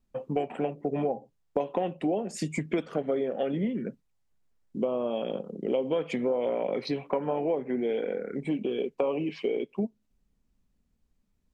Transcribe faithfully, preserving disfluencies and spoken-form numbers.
Bon plan pour moi. Par contre, toi, si tu peux travailler en ligne, ben là-bas, tu vas vivre comme un roi vu les, vu les tarifs et tout.